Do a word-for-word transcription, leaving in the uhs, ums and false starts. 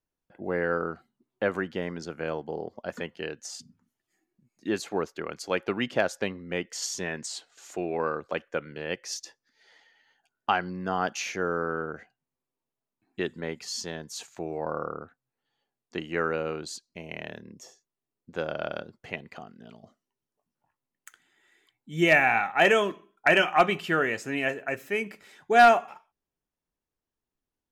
where every game is available, I think it's it's worth doing. So like the recast thing makes sense for like the mixed. I'm not sure it makes sense for the Euros and the Pan-Continental. Yeah, I don't I don't I'll be curious. I mean I, I think well